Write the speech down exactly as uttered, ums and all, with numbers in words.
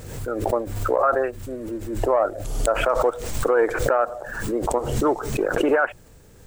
în contoare individuale. Așa a fost proiectat din construcție. Chiriaș